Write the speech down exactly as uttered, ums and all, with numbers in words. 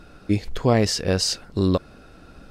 twice as long.